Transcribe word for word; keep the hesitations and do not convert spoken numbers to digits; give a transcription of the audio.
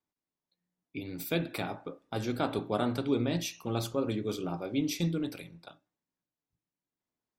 In Fed Cup ha giocato quarantadue match con la squadra jugoslava, vincendone trenta.